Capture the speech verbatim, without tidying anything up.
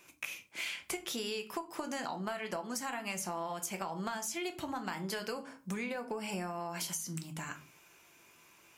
특히 코코는 엄마를 너무 사랑해서 제가 엄마 슬리퍼만 만져도 물려고 해요 하셨습니다.